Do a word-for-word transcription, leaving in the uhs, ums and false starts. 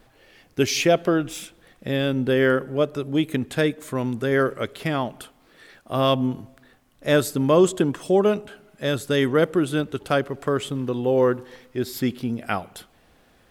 the shepherds and their what the, we can take from their account um, as the most important, as they represent the type of person the Lord is seeking out.